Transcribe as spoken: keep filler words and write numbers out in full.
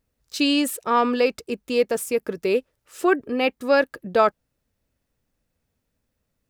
cheese omelette इत्येतस्य कृते food network dot